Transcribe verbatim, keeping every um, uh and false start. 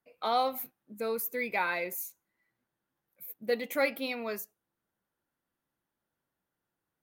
of those three guys, the Detroit game was